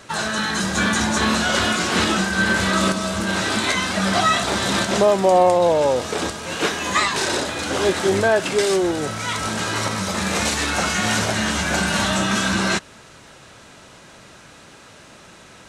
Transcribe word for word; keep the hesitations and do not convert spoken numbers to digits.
Momo! Mister Matthew!